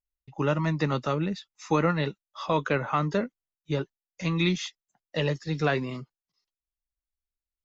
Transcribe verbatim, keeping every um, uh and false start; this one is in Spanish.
Particularmente notables fueron el Hawker Hunter y el English Electric Lightning.